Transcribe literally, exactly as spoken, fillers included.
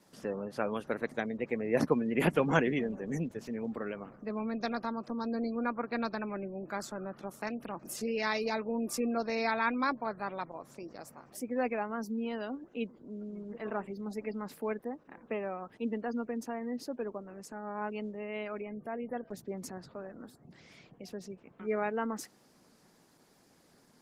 Sabemos perfectamente qué medidas convendría tomar, evidentemente, sin ningún problema. De momento no estamos tomando ninguna porque no tenemos ningún caso en nuestro centro. Si hay algún signo de alarma, pues dar la voz y ya está. Sí que es verdad que da más miedo y mm, el racismo sí que es más fuerte, pero intentas no pensar en eso, pero cuando ves a alguien de oriental y tal, pues piensas, joder, no, eso sí que llevar la mascarilla.